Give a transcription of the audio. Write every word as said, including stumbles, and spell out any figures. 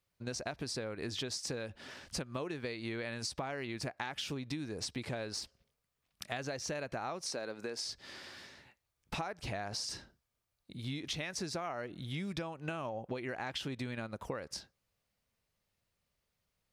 in this episode is just to to motivate you and inspire you to actually do this, because as I said at the outset of this podcast, you chances are you don't know what you're actually doing on the court.